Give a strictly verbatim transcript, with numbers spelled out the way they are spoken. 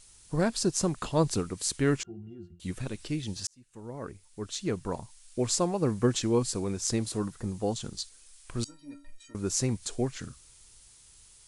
Perhaps at some concert of spiritual music you've had occasion to see Ferrari, or Chia Bra, or some other virtuoso in the same sort of convulsions, presenting a picture of the same torture.